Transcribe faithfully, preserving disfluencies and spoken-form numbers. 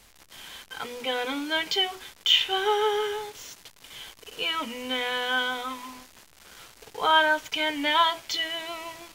I'm gonna learn to trust you now. What else can I do?